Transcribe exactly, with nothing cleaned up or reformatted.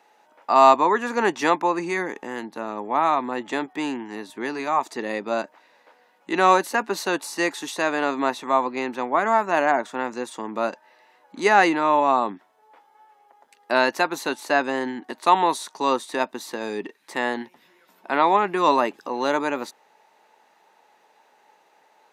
Uh, but we're just gonna jump over here, and, uh, wow, my jumping is really off today, but, you know, it's episode six or seven of my survival games, and why do I have that axe when I have this one? But, yeah, you know, um, uh, it's episode seven, it's almost close to episode ten, and I want to do, a, like, a little bit of a